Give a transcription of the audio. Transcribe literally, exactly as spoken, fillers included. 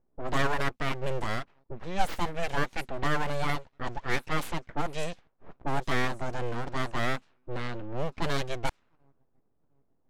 ಉಡಾವಣಾ ಪ್ಯಾಡ್ನಿಂದ G S L V rocket ಉಡಾವಣೆಯಾಗಿ ಅದು ಆಕಾಶಕ್ಕೆ ಹೋಗಿ ಸ್ಫೋಟ ಆಗೋದನ್ನು ನೋಡಿದಾಗ ನಾನು ಮೂಕನಾಗಿದ್ದೆ.